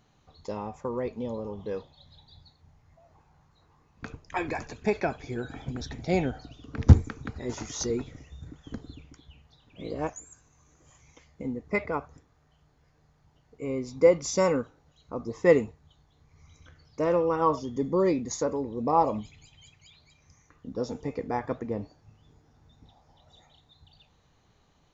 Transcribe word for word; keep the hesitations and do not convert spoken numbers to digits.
But, uh, for right now, it'll do. I've got the pickup here in this container, as you see. See that? And the pickup is dead center of the fitting. That allows the debris to settle to the bottom. It doesn't pick it back up again.